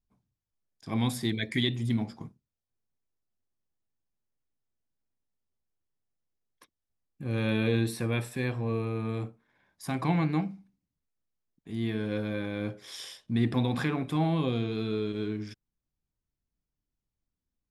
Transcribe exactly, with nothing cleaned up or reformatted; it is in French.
Vraiment, c'est ma cueillette du dimanche, quoi. Euh, ça va faire euh, cinq ans maintenant. Et euh, mais pendant très longtemps, euh,